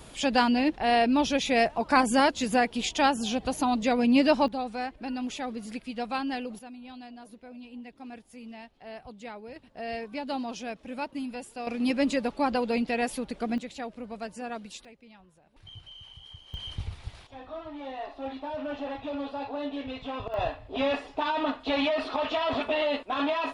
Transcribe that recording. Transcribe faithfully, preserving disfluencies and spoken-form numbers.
sprzedany. E, może się okazać za jakiś czas, że to są oddziały niedochodowe, będą musiały być zlikwidowane lub zamienione na zupełnie inne komercyjne e, oddziały. E, wiadomo, że prywatny inwestor nie będzie dokładał do interesu, tylko będzie chciał próbować zarobić tutaj pieniądze. Szczególnie Solidarność Regionu Zagłębie Miedziowe jest tam, gdzie jest chociażby na miasto.